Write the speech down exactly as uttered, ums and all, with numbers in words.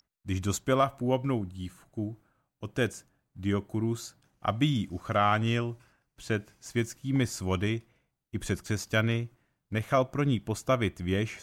Když dospěla v půvabnou dívku, otec Diokurus, aby ji uchránil před světskými svody i před křesťany, nechal pro ní postavit věž